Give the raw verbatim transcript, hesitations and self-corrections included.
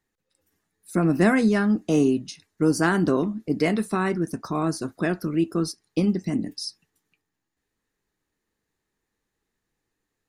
From a very young age, Rosando identified with the cause of Puerto Rico's independence.